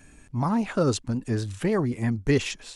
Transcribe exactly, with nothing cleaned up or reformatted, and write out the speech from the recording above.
My husband is very ambitious.